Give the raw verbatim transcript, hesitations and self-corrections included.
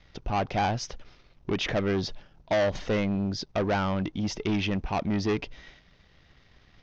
the podcast, which covers all things around East Asian pop music.